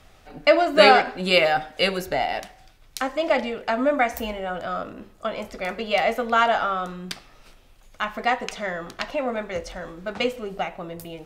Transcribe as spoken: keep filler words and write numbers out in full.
It was the were, yeah, it was bad. I think I do. I remember I seeing it on um on Instagram, but yeah, it's a lot of um. I forgot the term. I can't remember the term, but basically black women being